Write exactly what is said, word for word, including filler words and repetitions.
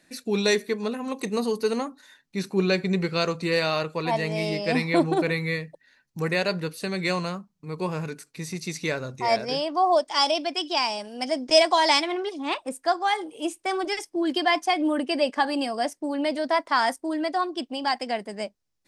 School life के मतलब हम लोग कितना सोचते थे ना कि स्कूल लाइफ कितनी बेकार होती है यार, कॉलेज जाएंगे ये अरे करेंगे वो करेंगे। बट यार अब जब से मैं गया हूँ ना, मेरे को हर किसी चीज की याद आती है यार। अरे वो होता, अरे पता क्या है, मतलब तेरा कॉल आया ना, मैंने बोला है इसका कॉल, इसने मुझे स्कूल के बाद शायद मुड़ के देखा भी नहीं होगा। स्कूल में जो था था, स्कूल में तो हम कितनी बातें करते थे।